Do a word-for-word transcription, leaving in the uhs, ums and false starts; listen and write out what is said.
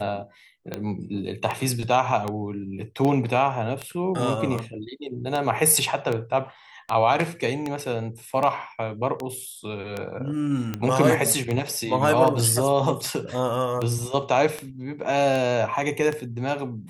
التحفيز بتاعها او التون بتاعها نفسه اه ممكن اه يخليني ان انا ما احسش حتى بالتعب، او عارف كاني مثلا في فرح برقص، آه، امم ما ممكن ما هايبر احسش ما بنفسي. اه هايبر مش حاسس بالظبط. بنفسك اه اه بالظبط، عارف بيبقى حاجه كده في الدماغ